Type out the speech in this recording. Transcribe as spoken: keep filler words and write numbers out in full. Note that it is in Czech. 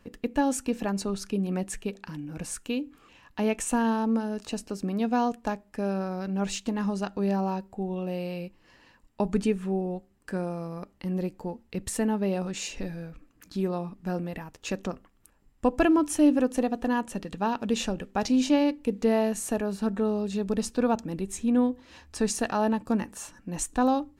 italsky, francouzsky, německy a norsky. A jak sám často zmiňoval, tak norština ho zaujala kvůli obdivu k Henriku Ibsenovi, jehož dílo velmi rád četl. Po promoci v roce devatenáct set dva odešel do Paříže, kde se rozhodl, že bude studovat medicínu, což se ale nakonec nestalo.